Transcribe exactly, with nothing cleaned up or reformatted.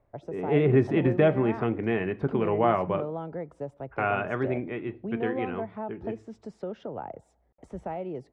Our society it is it is definitely sunken in. It took a little while, but no longer exist like they uh, everything. It, it, we but no longer you know, have places to socialize. Society is